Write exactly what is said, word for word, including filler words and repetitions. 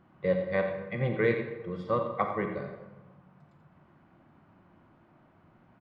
that had emigrated to South Africa.